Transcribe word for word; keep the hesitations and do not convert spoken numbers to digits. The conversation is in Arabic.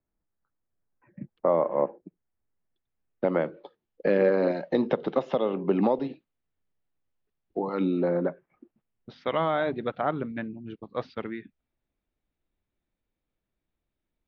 اه اه. تمام. آه انت بتتأثر بالماضي ولا لا؟ الصراحة عادي، بتعلم منه مش بتأثر بيه.